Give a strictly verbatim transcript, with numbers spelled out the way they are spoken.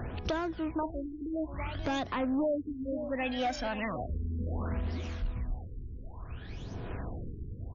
Dogs was nothing, but I really think it's a good idea, so I'm out.